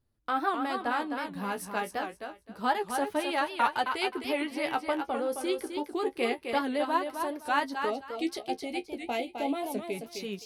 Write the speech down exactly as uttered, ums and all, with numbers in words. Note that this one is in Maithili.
अहाँ मैदान में घास काटब, घरक सफैया आ एतेक धरि जे अपन पड़ोसीक कुकुरकेँ टहलेबाक सन काज कऽ किछु अतिरिक्त पाइ कमा सकैत छी।